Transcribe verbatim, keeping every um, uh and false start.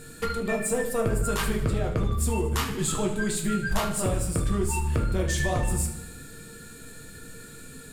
Und dann selbst alles zerfickt, ja, guck zu. Ich roll durch wie ein Panzer, es ist Chris, dein schwarzes